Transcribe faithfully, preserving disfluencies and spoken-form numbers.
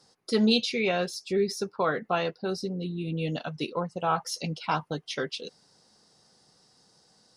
Demetrios drew support by opposing the union of the Orthodox and Catholic churches.